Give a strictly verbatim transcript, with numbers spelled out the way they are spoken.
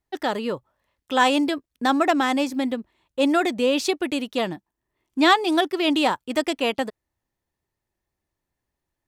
നിങ്ങൾക്കറിയോ, ക്ലയൻറും നമ്മുടെ മാനേജ്മെൻറും എന്നോട് ദേഷ്യപ്പെട്ടിരിക്കാണ്, ഞാൻ നിങ്ങൾക്ക് വേണ്ടിയാ ഇതൊക്കെ കേട്ടത്.